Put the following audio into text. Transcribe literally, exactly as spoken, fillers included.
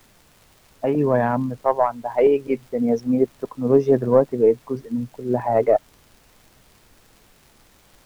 ايوه يا عم، طبعا ده حقيقي جدا يا زميلي. التكنولوجيا دلوقتي بقت جزء من كل حاجه.